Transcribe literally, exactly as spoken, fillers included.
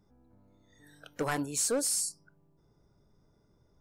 Tuhan Yesus